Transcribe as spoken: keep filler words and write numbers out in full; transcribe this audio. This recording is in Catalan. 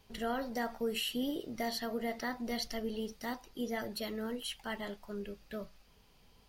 Control de coixí, de seguretat, d'estabilitat i de genolls per al conductor.